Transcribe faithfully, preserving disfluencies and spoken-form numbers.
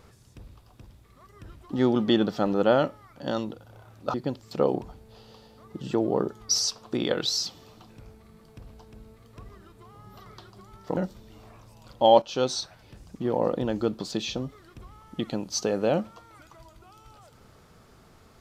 You will be the defender there, and you can throw your spears from here. Archers, you're in a good position. You can stay there.